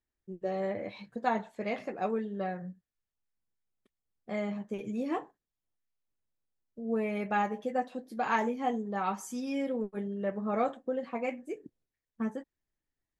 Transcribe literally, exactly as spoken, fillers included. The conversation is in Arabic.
ال- قطع الفراخ الأول. آه، هتقليها، وبعد كده تحطي بقى عليها العصير والبهارات وكل الحاجات دي.